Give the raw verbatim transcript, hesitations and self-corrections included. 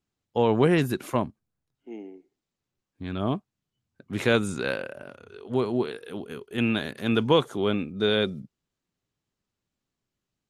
or where is it from? Hmm. You know, because uh, w- w- in in the book when the